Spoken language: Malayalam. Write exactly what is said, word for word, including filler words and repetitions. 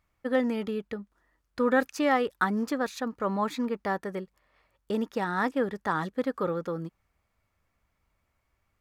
കൾ നേടിയിട്ടും തുടർച്ചയായി അഞ്ച് വർഷം പ്രൊമോഷൻ കിട്ടാത്തതിൽ എനിക്ക് ആകെ ഒരു താൽപ്പര്യക്കുറവ് തോന്നി.